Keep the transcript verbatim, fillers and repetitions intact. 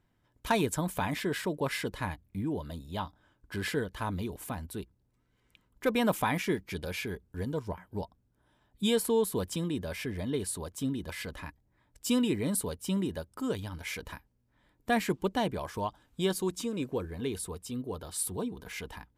他也曾凡事受过试探，与我们一样，只是他没有犯罪。这边的凡事指的是人的软弱。耶稣所经历的是人类所经历的试探，经历人所经历的各样的试探，但是不代表说耶稣经历过人类所经过的所有的试探，